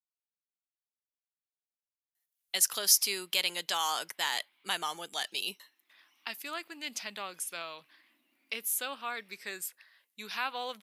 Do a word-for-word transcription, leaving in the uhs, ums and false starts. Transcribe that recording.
as close to getting a dog that my mom would let me. I feel like with Nintendogs, though, it's so hard because you have all of